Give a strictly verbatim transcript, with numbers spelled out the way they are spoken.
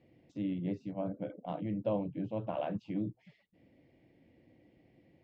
也也喜欢可能啊运动，比如说打篮球。